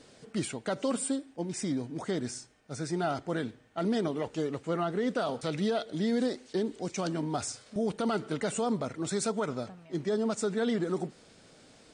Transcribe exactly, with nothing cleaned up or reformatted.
Piso, catorce homicidios, mujeres asesinadas por él, al menos de los que los fueron acreditados. Saldría libre en ocho años más. Hugo Bustamante, el caso Ámbar, no sé si se acuerda, en diez años más saldría libre. No